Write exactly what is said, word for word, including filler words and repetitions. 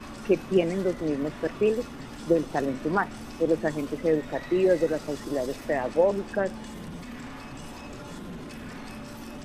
que tienen los mismos perfiles del talento humano, de los agentes educativos, de las auxiliares pedagógicas,